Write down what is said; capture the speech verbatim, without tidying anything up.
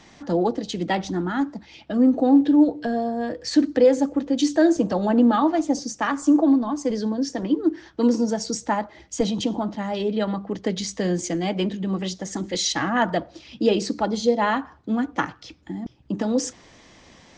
outra atividade na mata, é um encontro uh, surpresa a curta distância. Então, o animal vai se assustar, assim como nós, seres humanos, também vamos nos assustar se a gente encontrar ele a uma curta distância, né? Dentro de uma vegetação fechada, e aí isso pode gerar um ataque, né? Então, os